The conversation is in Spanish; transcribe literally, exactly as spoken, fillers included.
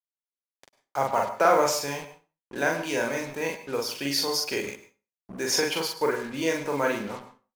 apartábase lánguidamente los rizos que, deshechos por el viento marino,